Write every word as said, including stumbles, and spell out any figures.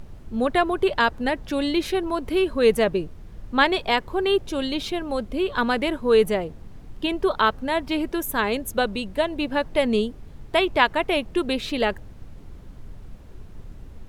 মোটামুটি আপনার চল্লিশের মধ্যেই হয়ে যাবে, মানে এখন এই চল্লিশের মধ্যেই আমাদের হয়ে যায়, কিন্তু আপনার যেহেতু সায়েন্স বা বিজ্ঞান বিভাগটা নেই, তাই টাকাটা একটু বেশি লাগ